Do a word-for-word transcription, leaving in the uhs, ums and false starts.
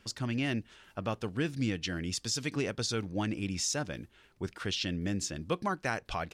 coming in about the Rhythmia journey, specifically episode one eighty-seven with Christian Minson. Bookmark that podcast